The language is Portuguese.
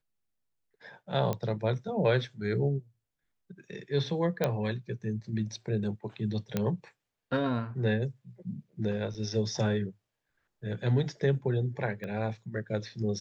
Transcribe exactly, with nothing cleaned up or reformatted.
Ah, o trabalho tá ótimo. Eu, eu sou workaholic, eu tento me desprender um pouquinho do trampo, Ah, né? Né? Às vezes eu saio. É, é muito tempo olhando para gráfico, mercado financeiro.